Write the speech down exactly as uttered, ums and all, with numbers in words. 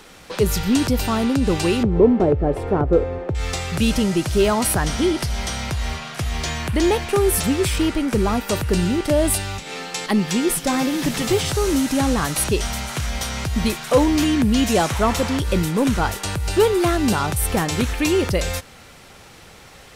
is redefining the way Mumbaikars travel. Beating the chaos and heat, the metro is reshaping the life of commuters and restyling the traditional media landscape. The only media property in Mumbai where landmarks can be created.